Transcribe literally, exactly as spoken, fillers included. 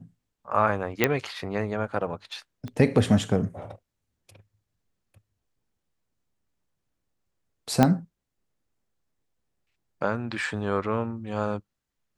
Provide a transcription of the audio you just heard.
Aynen. Yemek için. Yeni yemek aramak için. Tek başıma çıkarım. Sen? Ben düşünüyorum. Yani